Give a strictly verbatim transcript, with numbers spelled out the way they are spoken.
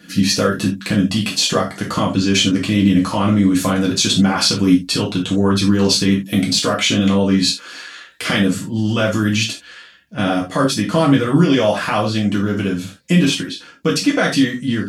If you start to kind of deconstruct the composition of the Canadian economy, we find that it's just massively tilted towards real estate and construction and all these kind of leveraged uh, parts of the economy that are really all housing derivative industries. But to get back to your, your